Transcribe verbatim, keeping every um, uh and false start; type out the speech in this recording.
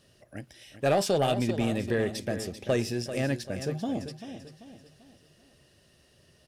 Right? That also allowed me to be in very expensive places and expensive homes.